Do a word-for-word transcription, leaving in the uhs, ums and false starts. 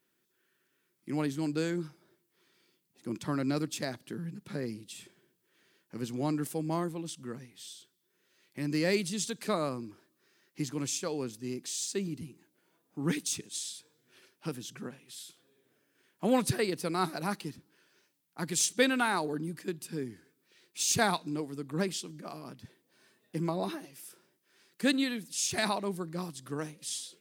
You know what he's going to do? He's going to turn another chapter in the page of his wonderful, marvelous grace. And in the ages to come, he's going to show us the exceeding riches of his grace. I want to tell you tonight, I could, I could spend an hour, and you could too, shouting over the grace of God in my life. Couldn't you shout over God's grace?